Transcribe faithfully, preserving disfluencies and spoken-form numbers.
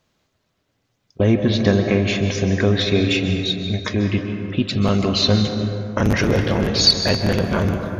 Labour's delegation for negotiations included Peter Mandelson, Andrew Adonis, Ed Miliband.